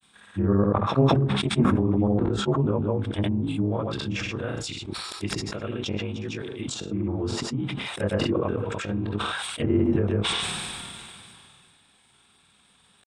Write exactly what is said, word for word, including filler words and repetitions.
You're accomplishing the school development and you want to ensure that you physically change your age, so you will see that you have the option to edit the